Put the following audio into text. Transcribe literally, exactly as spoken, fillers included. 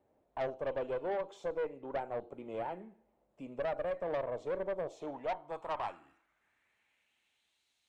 El treballador excedent durant el primer any tindrà dret a la reserva del seu lloc de treball.